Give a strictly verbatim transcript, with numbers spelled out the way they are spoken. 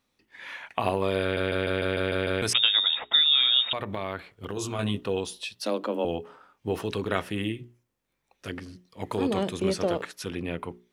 Ale v farbách, rozmanitosť celkovo vo fotografii, tak okolo ano, tohto sme sa to... tak chceli nejako